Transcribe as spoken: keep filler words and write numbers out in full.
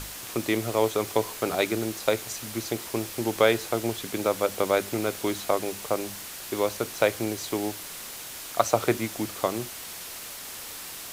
von dem heraus einfach meinen eigenen Zeichenstil ein bisschen gefunden, wobei ich sagen muss, ich bin da bei weitem noch nicht, wo ich sagen kann, ich weiß nicht, Zeichnen ist so eine Sache, die ich gut kann.